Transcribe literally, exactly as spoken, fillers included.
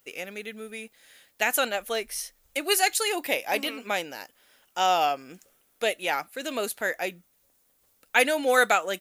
the animated movie. That's on Netflix. It was actually okay. Mm-hmm. I didn't mind that. Um, but yeah, for the most part, I I know more about, like,